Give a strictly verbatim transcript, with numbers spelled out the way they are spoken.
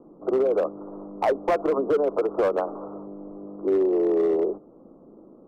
Primero, hay cuatro millones de personas que